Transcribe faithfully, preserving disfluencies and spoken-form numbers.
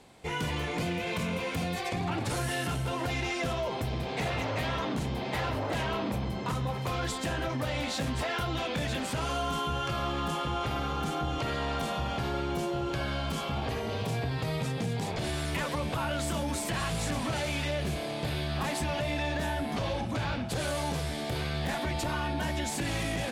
I'm turning up the radio, A M, F M. I'm a first generation television son. Everybody's so saturated, isolated and programmed too. Every time that you see